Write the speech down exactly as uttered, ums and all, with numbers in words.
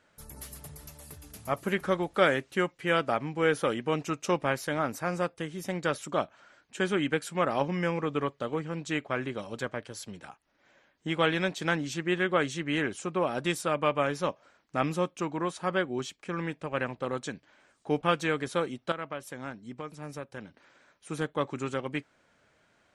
아프리카 국가 에티오피아 남부에서 이번 주 초 발생한 산사태 희생자 수가 최소 이백이십구 명으로 늘었다고 현지 관리가 어제 밝혔습니다. 이 관리는 지난 이십일일과 이십이일 수도 아디스아바바에서 남서쪽으로 사백오십 킬로미터가량 떨어진 고파 지역에서 잇따라 발생한 이번 산사태는 수색과 구조 작업이